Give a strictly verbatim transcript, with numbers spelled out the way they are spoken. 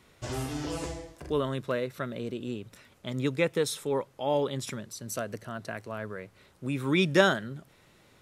will only play from A to E. And you'll get this for all instruments inside the Kontakt library. We've redone